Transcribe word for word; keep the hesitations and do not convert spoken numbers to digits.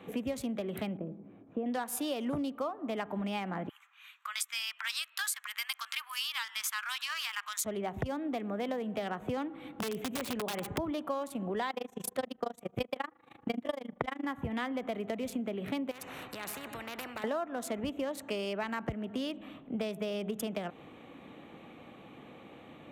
edificios inteligentes, siendo así el único de la Comunidad de Madrid. Con este proyecto se pretende contribuir al desarrollo y a la consolidación del modelo de integración de edificios y lugares públicos, singulares, históricos, etcétera, dentro del Plan Nacional de Territorios Inteligentes y así poner en valor los servicios que van a permitir desde dicha integración.